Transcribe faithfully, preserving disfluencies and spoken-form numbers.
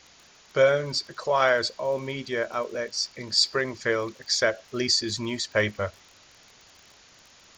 Burns acquires all media outlets in Springfield except Lisa's newspaper.